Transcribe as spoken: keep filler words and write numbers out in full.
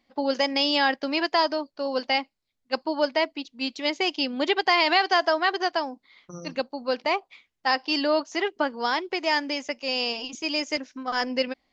गप्पू बोलता है नहीं यार तुम ही बता दो, तो वो बोलता है, गप्पू बोलता है बीच बीच में से कि मुझे पता है, मैं बताता हूँ मैं बताता हूँ। फिर हाँ। गप्पू बोलता है ताकि लोग सिर्फ भगवान पे ध्यान दे सके, इसीलिए सिर्फ मंदिर में